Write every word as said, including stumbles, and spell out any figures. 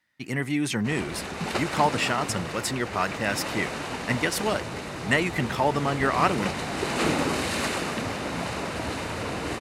interviews or news, you call the shots on what's in your podcast queue. And guess what? Now you can call them on your auto.